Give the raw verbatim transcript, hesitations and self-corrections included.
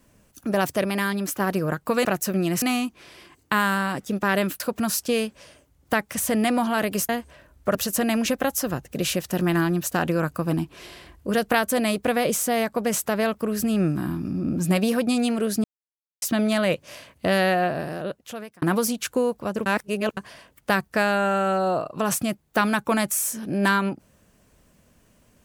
byla v terminálním stádiu rakoviny, pracovní nesny a tím pádem v schopnosti, tak se nemohla registrovat, protože přece nemůže pracovat, když je v terminálním stádiu rakoviny. Úřad práce nejprve i se jakoby stavěl k různým znevýhodněním různě. Jsme měli e, člověka na vozíčku, kvadrupák, tak e, vlastně tam nakonec nám